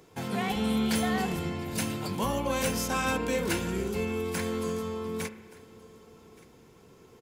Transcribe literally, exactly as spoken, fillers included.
I'm always happy with you.